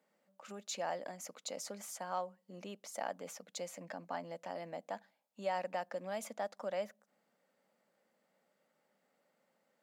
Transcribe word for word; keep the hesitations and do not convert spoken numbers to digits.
crucial în succesul sau lipsa de succes în campaniile tale Meta, iar dacă nu l-ai setat corect,